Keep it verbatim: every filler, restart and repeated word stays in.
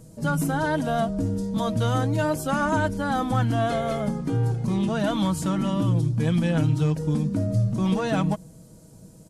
Tosala motonyo sata mwana kumbo ya mosolo mpembe anzoku kumbo ya